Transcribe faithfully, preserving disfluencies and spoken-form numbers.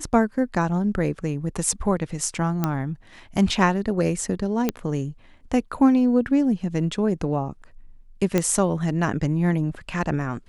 Barker got on bravely with the support of his strong arm, and chatted away so delightfully that Corny would really have enjoyed the walk, if his soul had not been yearning for Catamount,